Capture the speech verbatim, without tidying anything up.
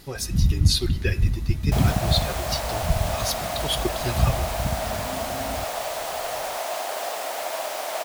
Acétylène solide a été détecté dans l'atmosphère de Titan par spectroscopie infrarouge.